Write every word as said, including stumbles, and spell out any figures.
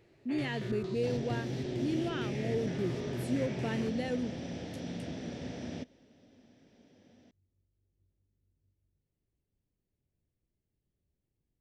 ní agbègbè wa nínú àwọn odò tí ó bani lẹ́rù.